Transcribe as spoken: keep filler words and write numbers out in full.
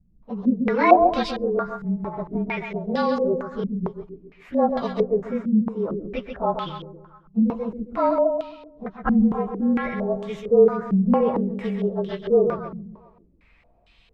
The light pushing off of the next nose will see slope of the consistency of thick coffee. And it is told that the was disclosed very actively of the fluid.